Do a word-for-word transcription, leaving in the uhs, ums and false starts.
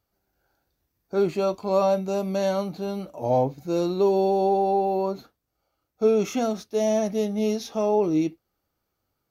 Who shall climb the mountain of the Lord? Who shall stand in his holy